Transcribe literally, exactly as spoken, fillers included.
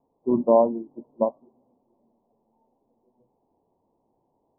to draw using losses.